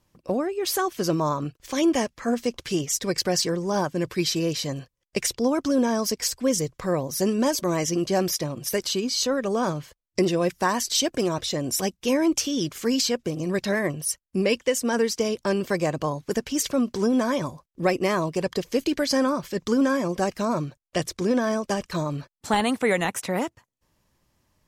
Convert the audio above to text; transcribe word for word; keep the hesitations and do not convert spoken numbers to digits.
Or yourself as a mom. Find that perfect piece to express your love and appreciation. Explore Blue Nile's exquisite pearls and mesmerizing gemstones that she's sure to love. Enjoy fast shipping options like guaranteed free shipping and returns. Make this Mother's Day unforgettable with a piece from Blue Nile. Right now, get up to fifty percent off at Blue Nile dot com. That's Blue Nile dot com. Planning for your next trip?